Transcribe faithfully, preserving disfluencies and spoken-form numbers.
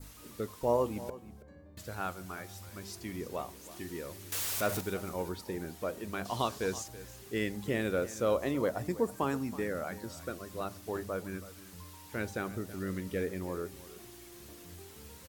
the quality to have in my my studio. Well, studio. That's a bit of an overstatement, but in my office in Canada. So anyway, I think we're finally there. I just spent like the last forty-five minutes trying to soundproof the room and get it in order.